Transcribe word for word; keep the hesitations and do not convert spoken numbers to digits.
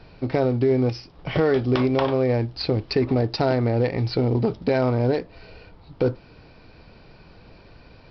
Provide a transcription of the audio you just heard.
I'm kind of doing this hurriedly. Normally I'd sort of take my time at it and sort of look down at it, but